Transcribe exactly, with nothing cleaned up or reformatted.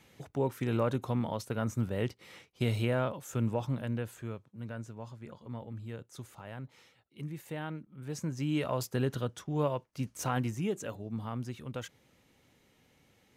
Hochburg. Viele Leute kommen aus der ganzen Welt hierher für ein Wochenende, für eine ganze Woche, wie auch immer, um hier zu feiern. Inwiefern wissen Sie aus der Literatur, ob die Zahlen, die Sie jetzt erhoben haben, sich unterscheiden?